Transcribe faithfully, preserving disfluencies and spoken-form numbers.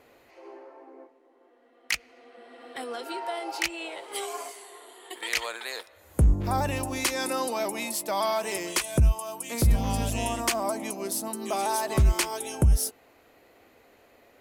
I love you, Benji. It is what it is. How did we end on where we started? And you just wanna argue with somebody.